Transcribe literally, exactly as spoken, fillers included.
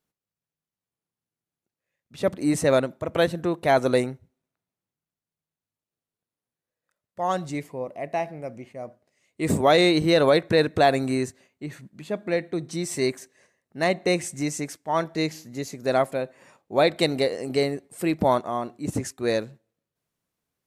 Bishop to e seven, preparation to castling. Pawn g four, attacking the bishop. If y here white player planning is, if bishop played to g six, knight takes g six, pawn takes g six, thereafter white can get, gain free pawn on e six square.